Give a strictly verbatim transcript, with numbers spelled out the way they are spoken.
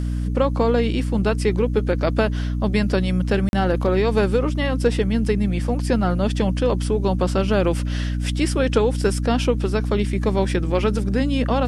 ProKolej i fundacje Grupy P K P objęto nim terminale kolejowe wyróżniające się między innymi funkcjonalnością czy obsługą pasażerów. W ścisłej czołówce z Kaszub zakwalifikował się dworzec w Gdyni oraz